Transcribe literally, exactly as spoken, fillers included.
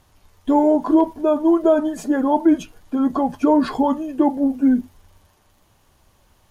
To okropna nuda nic nie robić, tylko wciąż chodzić do budy.